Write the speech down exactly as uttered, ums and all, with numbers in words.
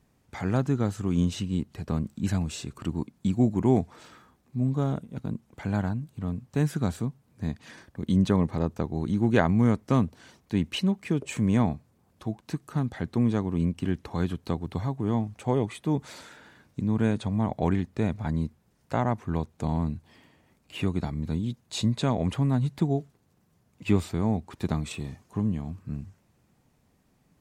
발라드 가수로 인식이 되던 이상우 씨, 그리고 이 곡으로 뭔가 약간 발랄한 이런 댄스 가수 네, 인정을 받았다고. 이 곡의 안무였던 또 이 피노키오 춤이요, 독특한 발동작으로 인기를 더해줬다고도 하고요. 저 역시도 이 노래 정말 어릴 때 많이 따라 불렀던 기억이 납니다. 이 진짜 엄청난 히트곡이었어요, 그때 당시에. 그럼요. 음.